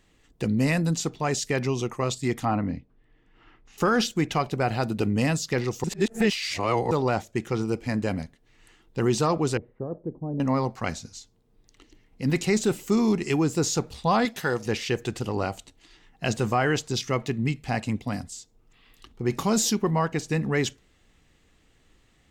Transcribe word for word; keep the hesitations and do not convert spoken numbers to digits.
Demand and supply schedules across the economy. First, we talked about how the demand schedule for fish oil left because of the pandemic. The result was a sharp decline in oil prices. In the case of food, it was the supply curve that shifted to the left as the virus disrupted meatpacking plants. But because supermarkets didn't raise